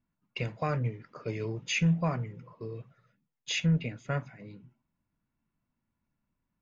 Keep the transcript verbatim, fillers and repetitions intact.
碘化钕可由氢化钕和氢碘酸反应。